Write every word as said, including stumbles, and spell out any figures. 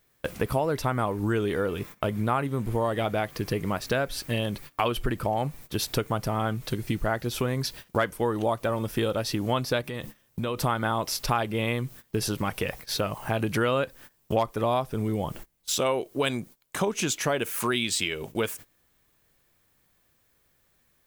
they call their timeout really early, like not even before I got back to taking my steps. And I was pretty calm, just took my time, took a few practice swings. Right before we walked out on the field, I see one second, no timeouts, tie game. This is my kick. So had to drill it, walked it off, and we won. So when coaches try to freeze you with